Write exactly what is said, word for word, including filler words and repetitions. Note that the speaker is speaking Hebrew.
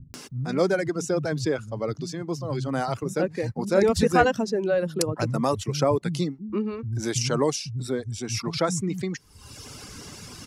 אני לא יודע להגיד בסרט ההמשך, אבל הכתוסים מבוסטון הראשון היה אחלה סרט. אני מבטיחה לך שאני לא אלך לראות. את אמרת שלושה עותקים, זה שלושה סניפים